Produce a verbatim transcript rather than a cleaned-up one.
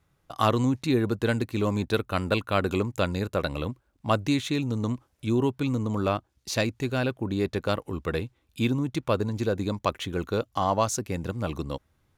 അറുന്നൂറ്റി എഴുപത്തിരണ്ട് കിലോമീറ്റർ കണ്ടൽക്കാടുകളും തണ്ണീർത്തടങ്ങളും, മധ്യേഷ്യയിൽ നിന്നും യൂറോപ്പിൽ നിന്നുമുള്ള ശൈത്യകാല കുടിയേറ്റക്കാർ ഉൾപ്പെടെ ഇരുന്നൂറ്റി പതിനഞ്ചിലധികം പക്ഷികൾക്ക് ആവാസകേന്ദ്രം നൽകുന്നു.